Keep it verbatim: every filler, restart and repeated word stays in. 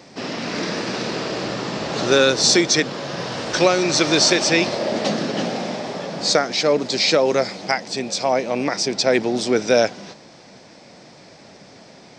The suited clones of the city sat shoulder to shoulder, packed in tight on massive tables with their